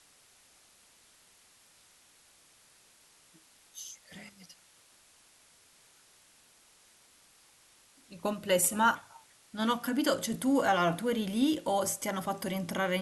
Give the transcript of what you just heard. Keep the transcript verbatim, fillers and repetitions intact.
Ci credo. I complessi, ma non ho capito, cioè tu, allora, tu eri lì o ti hanno fatto rientrare